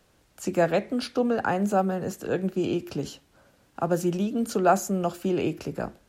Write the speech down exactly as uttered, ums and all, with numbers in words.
Zigarettenstummel einsammeln ist irgendwie eklig, aber sie liegen zu lassen noch viel ekliger.